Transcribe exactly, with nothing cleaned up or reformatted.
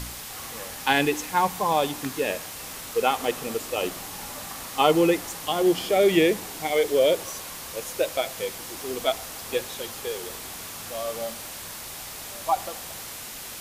Yeah. And it's how far you can get without making a mistake. I will, ex I will show you how it works. Let's step back here because it's all about to get Shakespearean. So, um, back up.